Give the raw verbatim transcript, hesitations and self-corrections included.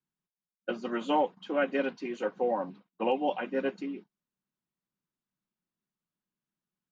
As the result, two identities are formed: global identity